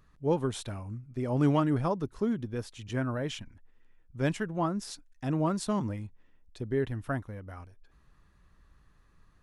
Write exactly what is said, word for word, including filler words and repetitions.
Wolverstone, the only one who held the clue to this degeneration, ventured once, and once only, to beard him frankly about it.